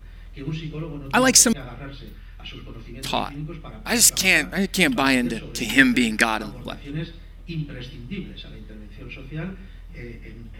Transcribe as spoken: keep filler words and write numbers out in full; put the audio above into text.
I like some taught. I just can't, I can't buy into to him being God in the flesh.